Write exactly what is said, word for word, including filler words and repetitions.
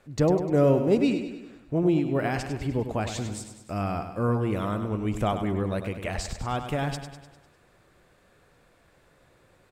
don't know. Maybe when we were asking people questions uh, early on, when we thought we were like a guest podcast,